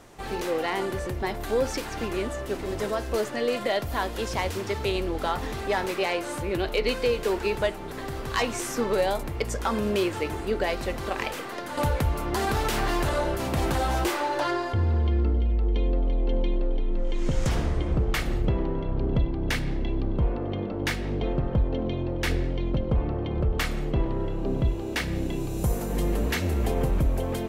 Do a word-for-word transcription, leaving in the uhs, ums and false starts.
Feel हो रहा है and this is my first experience, क्योंकि मुझे बहुत पर्सनली डर था कि शायद मुझे पेन होगा या मेरी आइज यू नो इरिटेट होगी, but I swear it's amazing, you guys should try it.